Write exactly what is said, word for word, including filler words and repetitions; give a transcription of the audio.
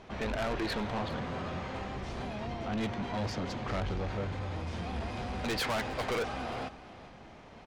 Then Audi's gone past me. I need all sorts of crashes off her. I need swag, I've got it.